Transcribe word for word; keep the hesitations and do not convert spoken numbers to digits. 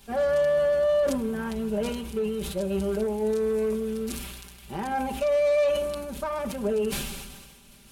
And I'm lately sailed alone, and I came far to wait